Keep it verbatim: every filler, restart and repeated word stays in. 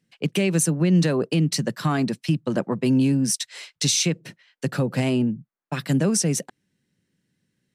It gave us a window into the kind of people that were being used to ship the cocaine back in those days.